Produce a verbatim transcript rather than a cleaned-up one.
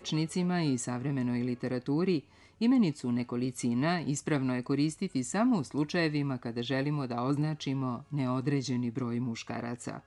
rečnicima i savremenoj literaturi imenicu nekolicina ispravno je koristiti samo u slučajevima kada želimo da označimo neodređeni broj muškaraca.